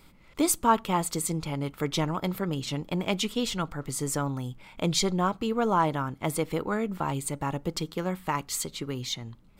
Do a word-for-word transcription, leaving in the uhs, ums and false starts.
This podcast is intended for general information and educational purposes only and should not be relied on as if it were advice about a particular fact situation.